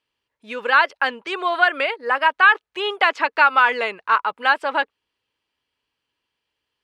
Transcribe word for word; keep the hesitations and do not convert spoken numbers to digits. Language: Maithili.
युवराज अन्तिम ओवरमे लगातार तीनटा छक्का मारलनि आ अपना सभक